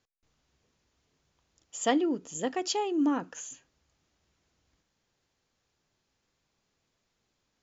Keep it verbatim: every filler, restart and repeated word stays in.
салют закачай макс